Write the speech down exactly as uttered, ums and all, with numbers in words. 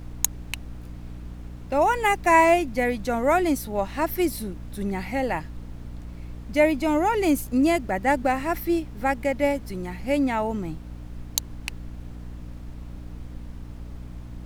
Towona kai Jerry John Rawlings wo hafizu dunyahela. Jerry John Rawlings nye gbadagba hafi vagede dunyahenya ome.